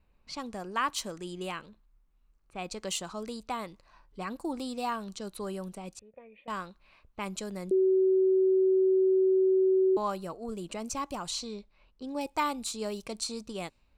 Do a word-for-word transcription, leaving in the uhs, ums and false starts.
上的拉扯力量。在这个时候立蛋，两股力量就作用在鸡蛋上，蛋就能。或有物理专家表示，因为蛋只有一个支点，